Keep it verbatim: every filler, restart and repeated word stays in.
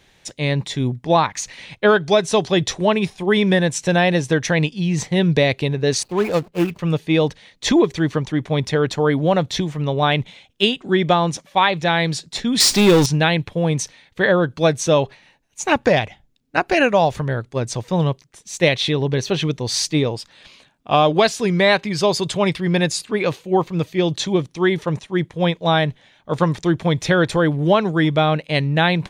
and two blocks. Eric Bledsoe played twenty-three minutes tonight as they're trying to ease him back into this. Three of eight from the field, two of three from three-point territory, one of two from the line, eight rebounds, five dimes, two steals, nine points for Eric Bledsoe. That's not bad. Not bad at all from Eric Bledsoe, filling up the stat sheet a little bit, especially with those steals. Uh, Wesley Matthews, also twenty-three minutes, three of four from the field, two of three from three-point line, or from three-point territory, one rebound, and nine